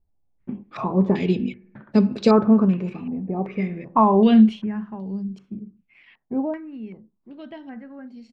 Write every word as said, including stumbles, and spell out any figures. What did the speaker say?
豪宅里面，那交通可能不方便，比较偏远。好问题啊，好问题。如果你如果但凡这个问题是